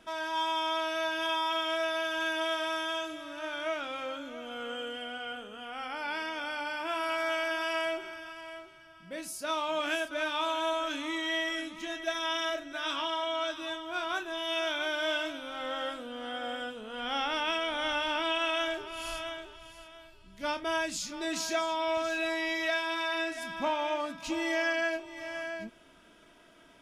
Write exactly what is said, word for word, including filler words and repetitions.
به صاحب آهی که در نهاد من است غمش نشانه از پاکی